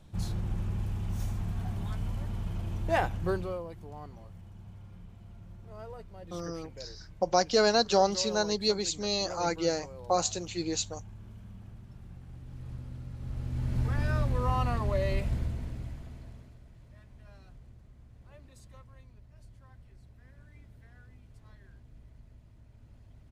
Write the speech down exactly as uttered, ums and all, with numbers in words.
Yeah, burns oil like the lawnmower. No, I like my description better. और बाकी अब है ना जॉन सीना ने भी अब इसमें आ गया है फास्ट एंड फ्यूरियस में. Well, we're on our way. And uh, I'm discovering that this truck is very, very tired.